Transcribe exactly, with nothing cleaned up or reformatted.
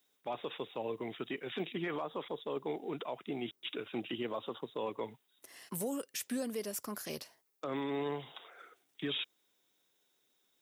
Wasserversorgung, für die öffentliche Wasserversorgung und auch die nicht öffentliche Wasserversorgung. Wo spüren wir das konkret? Ähm, wir